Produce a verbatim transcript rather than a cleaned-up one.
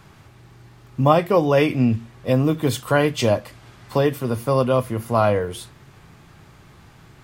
Michael Leighton and Lukas Krajicek played for the Philadelphia Flyers.